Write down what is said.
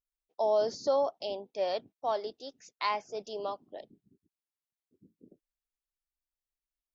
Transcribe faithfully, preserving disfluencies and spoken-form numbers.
also entered politics as a Democrat.